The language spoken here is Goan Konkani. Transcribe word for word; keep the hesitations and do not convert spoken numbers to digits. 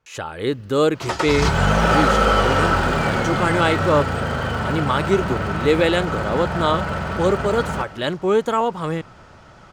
शाळेंत दर खेपे नव्या इश्टांकडल्यान भुतांच्यो काणयो आयकप आनी मागीर दोंगुल्लेवेल्यान घरा वतना परपरत फाटल्यान पळयत रावप हावें.